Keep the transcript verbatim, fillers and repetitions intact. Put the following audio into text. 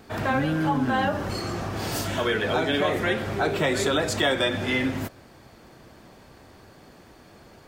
Very combo. Are we ready? Are we okay. going to go on three? Okay, so let's go then in...